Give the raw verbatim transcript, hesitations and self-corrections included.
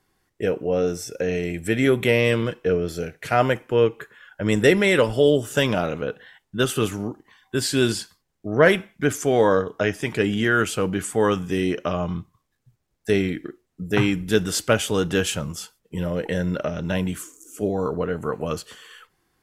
It was a video game. It was a comic book. I mean, they made a whole thing out of it. This was this is right before, I think, a year or so before the um, they they did the special editions. You know, in uh, ninety-four or whatever it was.